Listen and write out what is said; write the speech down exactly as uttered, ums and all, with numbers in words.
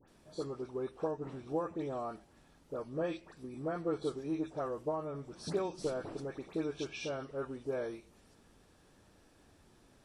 some of the great programs he's working on, they'll make the members of the Igad Tarabanim the skill set to make a Kiddush Hashem every day.